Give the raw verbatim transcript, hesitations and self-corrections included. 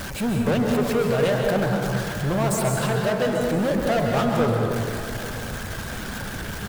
ᱤᱧ ᱵᱟᱹᱧ ᱯᱟᱹᱛᱭᱟᱹᱣ ᱫᱟᱲᱮᱭᱟᱜ ᱠᱟᱱᱟ ᱱᱚᱣᱟ ᱥᱟᱸᱜᱷᱟᱨ ᱜᱟᱫᱮᱞ ᱛᱤᱱᱟᱹᱜ ᱴᱟ ᱵᱟᱝ ᱜᱚᱲᱚ